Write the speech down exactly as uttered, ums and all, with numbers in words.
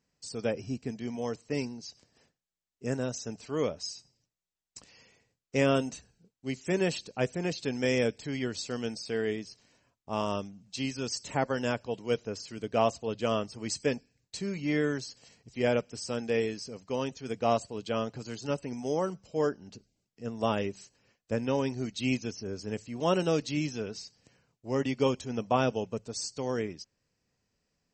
so that he can do more things in us and through us. And we finished, I finished in May a two-year sermon series, um, Jesus Tabernacled with Us through the Gospel of John. So we spent two years, if you add up the Sundays, of going through the Gospel of John, because there's nothing more important in life than knowing who Jesus is. And if you want to know Jesus, where do you go to in the Bible but the stories?